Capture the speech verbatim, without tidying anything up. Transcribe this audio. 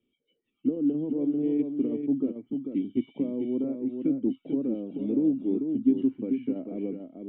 noneho bamwe turavuga tuti ntitwabura icyo dukora mu rugo tujye dufasha